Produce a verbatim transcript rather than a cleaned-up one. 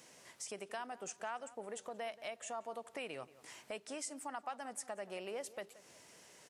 Σχετικά με τους κάδους που βρίσκονται έξω από το κτίριο. Εκεί, σύμφωνα πάντα με τις καταγγελίες,